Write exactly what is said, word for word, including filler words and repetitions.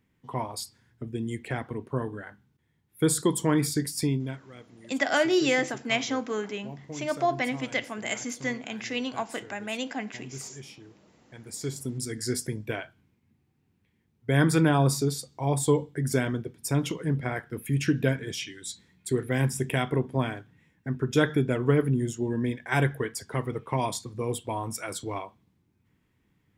cost of the new capital program. Fiscal twenty sixteen net revenue. In the early years of national building, Singapore benefited from the assistance and training offered by many countries. This issue and the system's existing debt. B A M's analysis also examined the potential impact of future debt issues to advance the capital plan and projected that revenues will remain adequate to cover the cost of those bonds as well.